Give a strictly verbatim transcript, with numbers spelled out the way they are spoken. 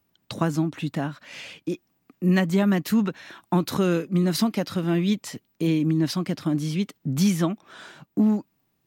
trois ans plus tard. Et Nadia Matoub, entre mille neuf cent quatre-vingt-huit et mille neuf cent quatre-vingt-dix-huit, dix ans, où